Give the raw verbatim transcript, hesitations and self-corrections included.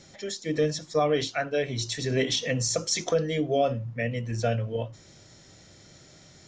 Two students flourished under his tutelage and subsequently won many design awards.